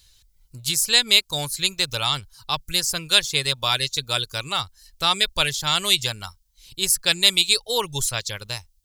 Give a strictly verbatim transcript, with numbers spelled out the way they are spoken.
जिसलै में कौंसलिंग दे दुरान अपने संघर्शें दे बारे च गल्ल करनां तां में परेशान होई जन्नां। इस कन्नै मिगी होर गुस्सा चढ़दा ऐ।